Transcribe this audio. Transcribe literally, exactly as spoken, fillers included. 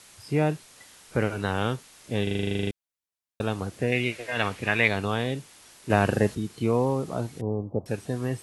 social, pero nada, eh, la materia, la materia le ganó a él, la repitió en tercer semestre.